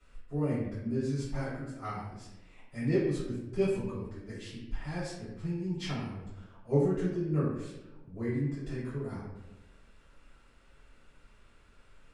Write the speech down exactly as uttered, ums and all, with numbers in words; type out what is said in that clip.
framed Missus Packard's eyes, and it was with difficulty that she passed the clinging child over to the nurse waiting to take her out.